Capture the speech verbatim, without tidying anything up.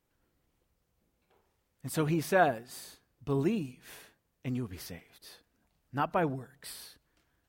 And so he says, believe and you will be saved. Not by works,